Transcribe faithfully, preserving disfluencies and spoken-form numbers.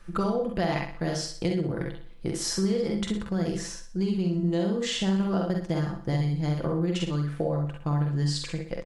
Gold back pressed inward, it slid into place, leaving no shadow of a doubt that it had originally formed part of this trinket.